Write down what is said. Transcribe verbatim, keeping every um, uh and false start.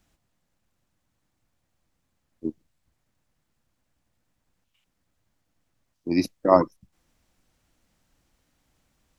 Mi dispiace.